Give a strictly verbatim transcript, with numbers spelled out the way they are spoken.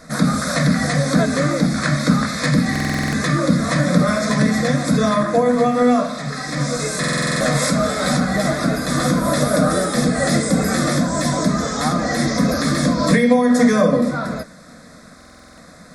Congratulations to our fourth runner-up. Three more to go.